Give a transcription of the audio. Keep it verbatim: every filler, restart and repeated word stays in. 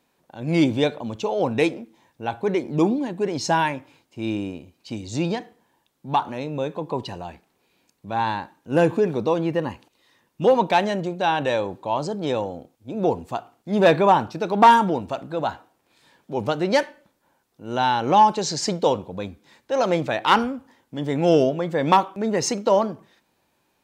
nghỉ việc ở một chỗ ổn định là quyết định đúng hay quyết định sai thì chỉ duy nhất bạn ấy mới có câu trả lời. Và lời khuyên của tôi như thế này: mỗi một cá nhân chúng ta đều có rất nhiều những bổn phận. Nhưng về cơ bản chúng ta có ba bổn phận cơ bản. Bổn phận thứ nhất là lo cho sự sinh tồn của mình. Tức là mình phải ăn, mình phải ngủ, mình phải mặc, mình phải sinh tồn.